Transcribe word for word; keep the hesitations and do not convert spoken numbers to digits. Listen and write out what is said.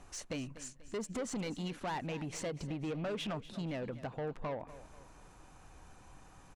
Sphinx. This dissonant E-flat may be said to be the emotional keynote of the whole poem.